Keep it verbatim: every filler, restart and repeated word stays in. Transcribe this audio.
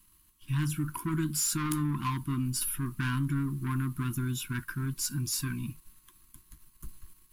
He has recorded solo albums for Rounder, Warner Brothers Records, and Sony.